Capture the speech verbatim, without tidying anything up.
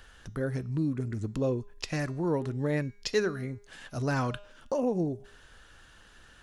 The bear had moved under the blow. Tad whirled and ran, tittering aloud. "Oh!"